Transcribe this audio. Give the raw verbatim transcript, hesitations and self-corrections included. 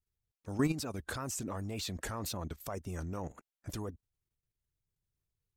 Marines are the constant our nation counts on to fight the unknown. And through a